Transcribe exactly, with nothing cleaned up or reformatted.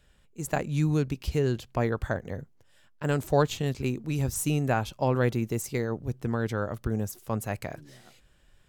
is that you will be killed by your partner. And unfortunately, we have seen that already this year with the murder of Bruno Fonseca. Yeah.